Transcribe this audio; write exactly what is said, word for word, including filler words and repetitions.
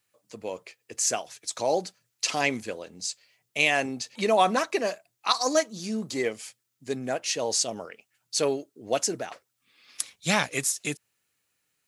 the book itself. It's called Time Villains. And, you know, I'm not going to, I'll let you give the nutshell summary. So what's it about? Yeah, it's, it's